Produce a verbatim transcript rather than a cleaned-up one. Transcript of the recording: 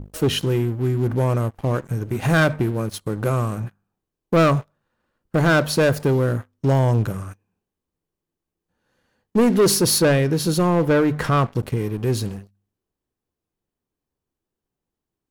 Selfishly, we would want our partner to be happy once we're gone. Well, perhaps after we're long gone. Needless to say, this is all very complicated, isn't it?